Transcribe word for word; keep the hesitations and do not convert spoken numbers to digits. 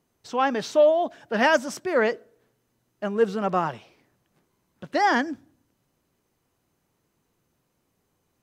So I'm a soul that has a spirit and lives in a body. But then,